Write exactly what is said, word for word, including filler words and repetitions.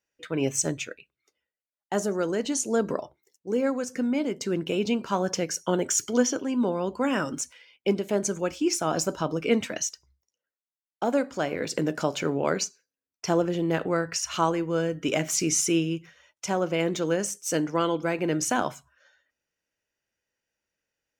twentieth century. As a religious liberal, Lear was committed to engaging politics on explicitly moral grounds in defense of what he saw as the public interest. Other players in the culture wars, television networks, Hollywood, the F C C, televangelists, and Ronald Reagan himself,